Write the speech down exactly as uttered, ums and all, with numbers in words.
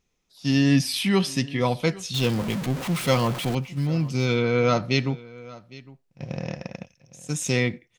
Ce qui est sûr, c'est que en fait, j'aimerais beaucoup faire un tour du monde euh, à vélo. Euh, ça, c'est